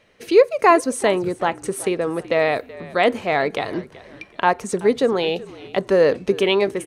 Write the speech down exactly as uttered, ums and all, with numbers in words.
A few of you guys were saying you'd like to see them with their red hair again, because uh, originally, at the beginning of this